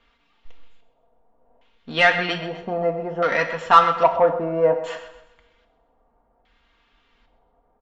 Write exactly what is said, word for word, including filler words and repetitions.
Я, глядишь, ненавижу, это самый плохой певец.